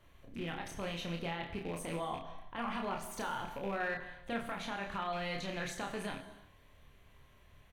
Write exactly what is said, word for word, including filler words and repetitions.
you know, explanation we get, people will say, well, I don't have a lot of stuff, or they're fresh out of college and their stuff isn't